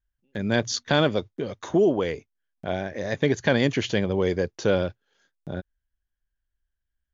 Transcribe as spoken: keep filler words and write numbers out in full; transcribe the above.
And that's kind of a, a cool way. Uh, I think it's kind of interesting the way that uh, uh,